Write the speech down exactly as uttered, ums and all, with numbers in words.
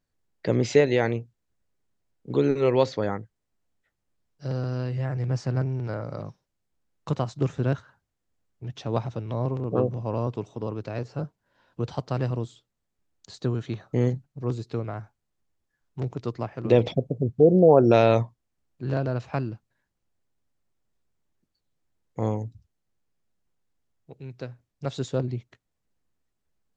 كمثال يعني، قول لنا الوصفة يعني. آه يعني مثلا آه، قطع صدور فراخ متشوحة في النار اه. بالبهارات والخضار بتاعتها، وتحط عليها رز تستوي فيها، مم. الرز يستوي معاها، ممكن تطلع حلوة ده جدا. بتحطه في الفرن ولا؟ لا لا لا، في حلة. اه. وانت نفس السؤال ليك.